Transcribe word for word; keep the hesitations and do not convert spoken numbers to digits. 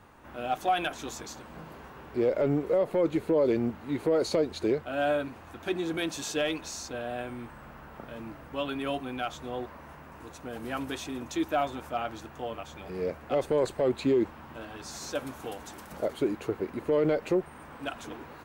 Uh, I fly natural system. Yeah, and how far do you fly then? You fly at Saints, do you? Um, the pinions are into Saints, um, and well in the opening national, which made my ambition in two thousand five is the Pau National. Yeah. How That's far's Pau to you? Uh, it's seven forty. Absolutely terrific. You fly natural? Natural.